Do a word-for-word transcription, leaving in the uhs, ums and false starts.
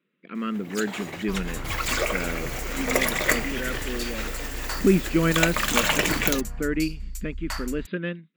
I'm on the verge of doing it. So. Please join us for episode thirty. Thank you for listening.